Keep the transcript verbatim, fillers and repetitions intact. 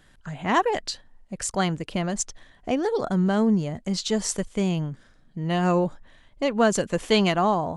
"I have it!" exclaimed the chemist. "A little ammonia is just the thing." No, it wasn't the thing at all.